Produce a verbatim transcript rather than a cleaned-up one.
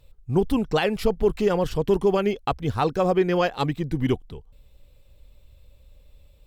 নতুন ক্লায়েন্ট সম্পর্কে আমার সতর্কবাণী আপনি হালকাভাবে নেওয়ায় আমি কিন্তু বিরক্ত।